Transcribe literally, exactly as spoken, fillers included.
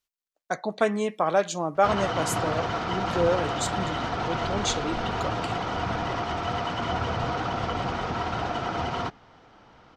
Accompagné par l'adjoint Barney Pasteur, Hoover et Scully retournent chez les Peacock.